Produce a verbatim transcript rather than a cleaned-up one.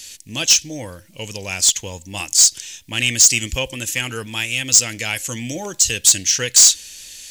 much more over the last twelve months. My name is Stephen Pope. I'm the founder of My Amazon Guy. For more tips and tricks